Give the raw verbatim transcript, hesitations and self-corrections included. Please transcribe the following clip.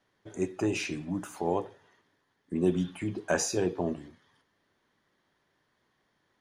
était chez Woodford une habitude assez répandue.